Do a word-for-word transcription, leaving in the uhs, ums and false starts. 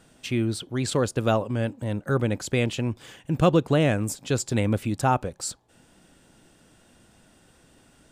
issues, resource development and urban expansion, and public lands, just to name a few topics.